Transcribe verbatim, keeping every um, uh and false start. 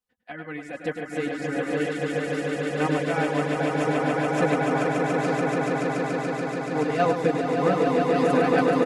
Everybody's at different stages of their relationship. And I'm like, I want to know. Well, the elephant in the room is that I have